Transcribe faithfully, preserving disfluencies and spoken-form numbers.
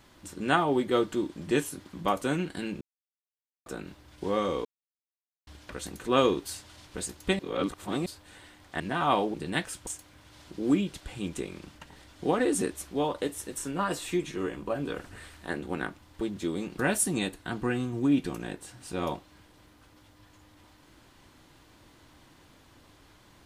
So now we go to this button and button. Whoa. Pressing close. Pressing paint. And now the next wheat painting. What is it? Well, it's it's a nice feature in Blender, and when I'm doing pressing it, I'm bringing wheat on it. So